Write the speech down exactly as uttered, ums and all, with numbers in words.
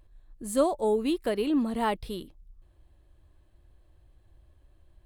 जो ओवी करील मऱ्हाटी।